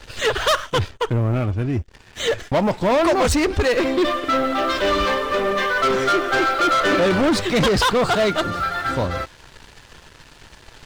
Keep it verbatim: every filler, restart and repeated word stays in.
Pero bueno, Araceli, vamos con... Como siempre. El bus que escoja y... Joder.